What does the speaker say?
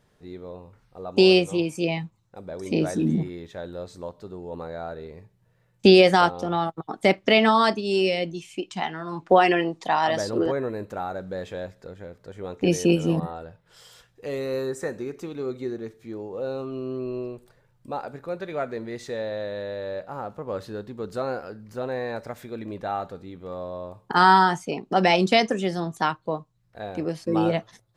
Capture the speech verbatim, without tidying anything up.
tipo all'amore, Sì, no? sì, sì. Vabbè, quindi Sì, vai sì, sì. lì, c'hai lo slot tuo magari, Sì, ci esatto, sta. no, no, no. Se prenoti è difficile, cioè no, non puoi non entrare Vabbè, non puoi assolutamente. non entrare, beh, certo, certo, ci Sì, mancherebbe, sì, meno sì. male. E, senti, che ti volevo chiedere più? Ehm, ma per quanto riguarda invece... Ah, a proposito, tipo zone, zone a traffico limitato, tipo... Ah, sì. Vabbè, in centro ci sono un sacco, ti Eh, posso ma dire.